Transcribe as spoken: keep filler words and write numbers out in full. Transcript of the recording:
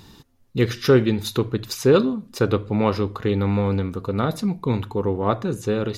Якщо він вступить в силу, це допоможе україномовним виконавцям конкурувати з російськомовними.